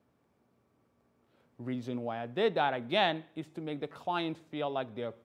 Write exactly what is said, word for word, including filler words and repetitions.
Reason why I did that, again, is to make the client feel like they're